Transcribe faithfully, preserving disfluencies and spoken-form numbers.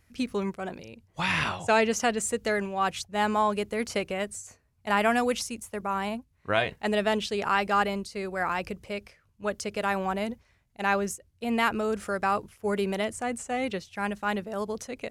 people in front of me. Wow. So I just had to sit there and watch them all get their tickets. And I don't know which seats they're buying. Right. And then eventually I got into where I could pick what ticket I wanted. And I was in that mode for about forty minutes, I'd say, just trying to find available tickets.